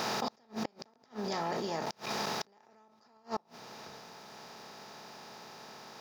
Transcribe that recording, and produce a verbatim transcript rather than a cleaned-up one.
จำเป็นต้องทำอย่างละเอียดและรอบคอบ